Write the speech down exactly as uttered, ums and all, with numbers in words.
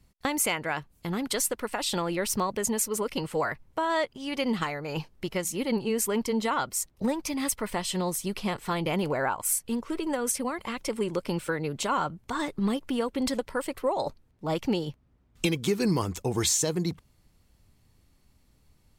I'm Sandra, and I'm just the professional your small business was looking for. But you didn't hire me because you didn't use LinkedIn Jobs. LinkedIn has professionals you can't find anywhere else, including those who aren't actively looking for a new job, but might be open to the perfect role, like me. In a given month, over seventy...